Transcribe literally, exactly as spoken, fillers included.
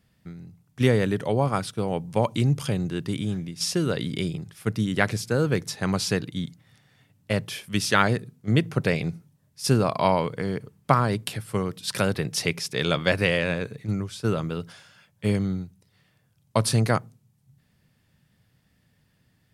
bliver jeg lidt overrasket over, hvor indprintet det egentlig sidder i en. Fordi jeg kan stadigvæk tage mig selv i, at hvis jeg midt på dagen sidder og øh, bare ikke kan få skrevet den tekst, eller hvad det er, jeg nu sidder med, øh, og tænker,